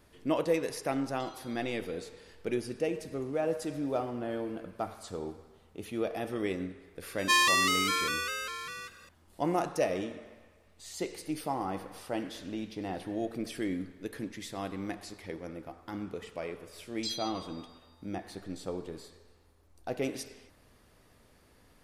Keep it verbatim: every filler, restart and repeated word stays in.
Not a day that stands out for many of us, but it was a date of a relatively well-known battle, if you were ever in the French Foreign Legion. On that day, sixty-five French legionnaires were walking through the countryside in Mexico when they got ambushed by over three thousand Mexican soldiers. Against